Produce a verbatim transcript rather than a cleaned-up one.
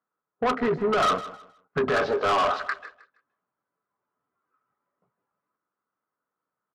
"What is love?" the desert asked.